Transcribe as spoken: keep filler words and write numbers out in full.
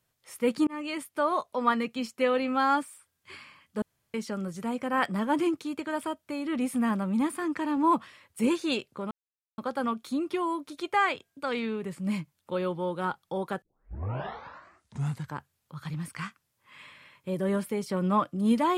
素敵なゲストをお招きしております。ドネーションの時代から長年聞いてくださっているリスナーの皆さんからも、ぜひこの方の近況を聞きたいというですね、ご要望が多かった。どなたかわかりますか？えー、土曜ステーションのにだい